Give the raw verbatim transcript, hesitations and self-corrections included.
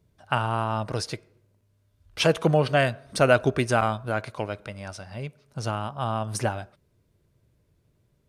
a proste všetko možné sa dá kúpiť za, za akékoľvek peniaze, hej, za a v zľave.